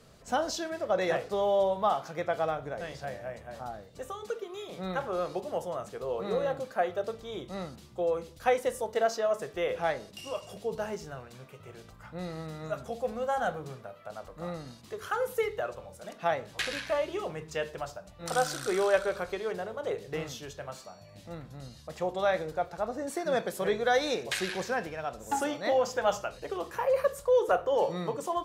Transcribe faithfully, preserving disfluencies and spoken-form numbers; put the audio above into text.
さん週目とかでやっと、はい、まあ書けたかなぐらいでしたね。でその時に、うん、多分僕もそうなんですけど、うん、ようやく書いた時、うん、こう解説と照らし合わせて、はい、うわここ大事なのに抜けてるとか、ここ無駄な部分だったなとか、うん、で反省ってあると思うんですよね。はい、振り返りをめっちゃやってましたね。うん、正しくようやく書けるようになるまで練習してましたね。京都大学に受かった高田先生でもやっぱりそれぐらい遂行しないといけなかったってことですよね。遂行してましたね。でこの開発講座と、うん、僕その